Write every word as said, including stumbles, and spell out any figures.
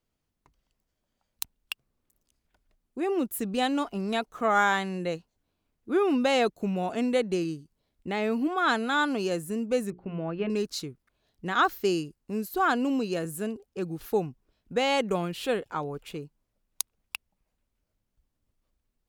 Wimu tsebea no nyɛ koraa ndɛ. Wimu bɛyɛ kumɔɔ ndɛ da yi, na ahum a n'ano yɛ dzen bedzi kumɔɔyɛ no ekyir. Na afei nsu a no mu yɛ dzen egu fam bɛyɛ dɔnhwer awɔtwe.